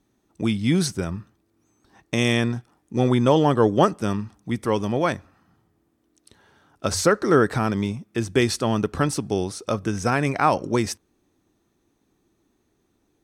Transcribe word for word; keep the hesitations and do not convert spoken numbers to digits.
we use them, and when we no longer want them, we throw them away. A circular economy is based on the principles of designing out waste.